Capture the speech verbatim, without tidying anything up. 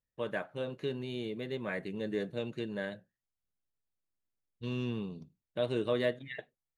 โปรดักเพิ่มขึ้นนี่ไม่ได้หมายถึงเงินเดือนเพิ่มขึ้นนะอืมก็คือเขายัดเยียด